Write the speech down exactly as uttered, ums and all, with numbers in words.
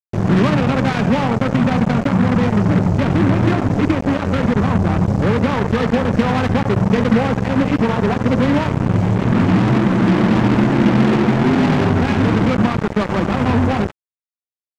E olha, na verdade, bola, oportunidade para o campeão D M C. E assim, he gets the upgrade to the outside. There we go. Joy Porter, Carolina Cup. David Morris and the equalizer. That's going to be one. That was a good marker truck race. I don't know who won it.